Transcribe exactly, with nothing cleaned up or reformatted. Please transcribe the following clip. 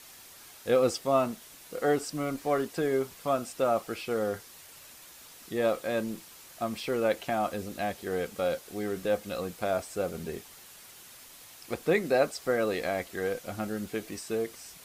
It was fun. The Earth's Moon forty-two, fun stuff for sure. Yeah, and I'm sure that count isn't accurate, but we were definitely past seventy. I think that's fairly accurate, one hundred fifty-six.